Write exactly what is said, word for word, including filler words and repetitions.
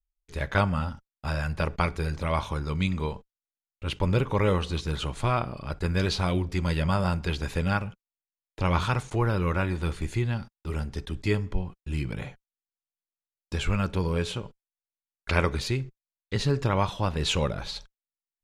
irte a cama, adelantar parte del trabajo del domingo, responder correos desde el sofá, atender esa última llamada antes de cenar, trabajar fuera del horario de oficina durante tu tiempo libre. ¿Te suena todo eso? Claro que sí, es el trabajo a deshoras.